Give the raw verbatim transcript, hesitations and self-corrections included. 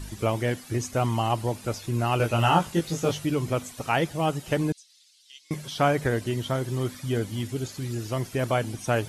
Die Blau-Gelb Pista Marburg das Finale. Danach gibt es das Spiel um Platz drei quasi, Chemnitz gegen Schalke, gegen Schalke null vier. Wie würdest du die Saisons der beiden bezeichnen?